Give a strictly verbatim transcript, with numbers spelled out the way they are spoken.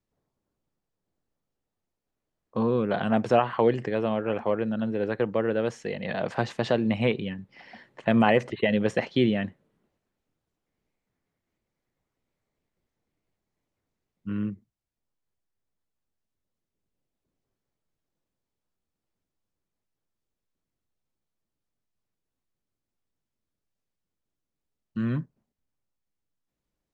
اوه لا، انا بصراحه حاولت كذا مره الحوار ان انا انزل اذاكر بره ده، بس يعني فش فشل نهائي يعني. فاهم، ما عرفتش يعني، بس احكي لي يعني. امم. امم.